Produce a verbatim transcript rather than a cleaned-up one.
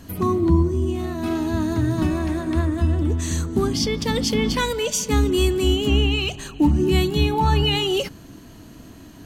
风无恙。我时常时常地想念你，我愿意我愿意